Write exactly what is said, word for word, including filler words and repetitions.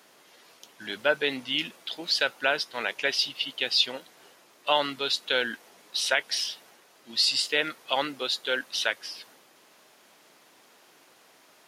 Le babendil trouve sa place dans la classification Hornbostel-Sachs ou système Hornbostel-Sachs.